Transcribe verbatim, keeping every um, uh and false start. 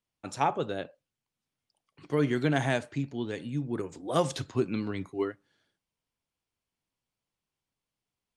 on top of that, bro, you're going to have people that you would have loved to put in the Marine Corps